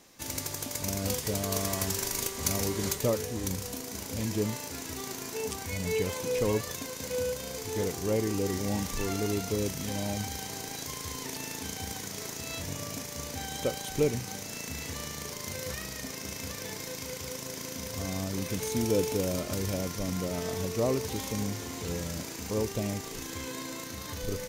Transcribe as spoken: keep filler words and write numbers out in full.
And uh, now we're going to start the engine and adjust the choke. Get it ready, let it warm for a little bit, you know. Start splitting. Uh, you can see that uh, I have on the hydraulic system the oil tank, put a